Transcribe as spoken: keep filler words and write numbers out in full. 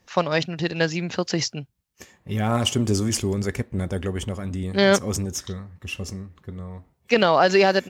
von euch notiert in der siebenundvierzigsten Ja, stimmt, der Sowislo, unser Captain, hat da, glaube ich, noch an die ja. ins Außennetz ge- geschossen, genau. Genau, also ihr hattet